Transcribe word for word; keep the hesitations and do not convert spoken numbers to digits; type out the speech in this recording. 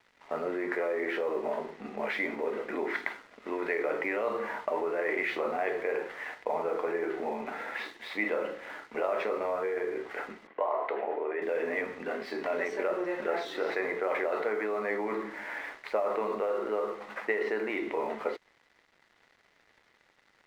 Amerika és a Maschinenbau Luft. Luft Attila, aber da ist schon ein paar Kollegen und es wieder Mlačo, no pa to mogu vidjeti da, ne, da se da, ne, da, da se ni praši, ali to je bilo nego statom da, da deset lipo.